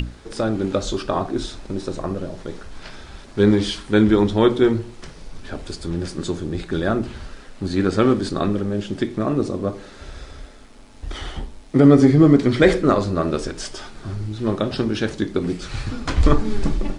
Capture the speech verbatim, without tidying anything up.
sein. Wenn das so stark ist, dann ist das andere auch weg. Wenn, ich, wenn wir uns heute, ich habe das zumindest so für mich gelernt, muss jeder selber ein bisschen, andere Menschen ticken anders, aber wenn man sich immer mit dem Schlechten auseinandersetzt, dann ist man ganz schön beschäftigt damit.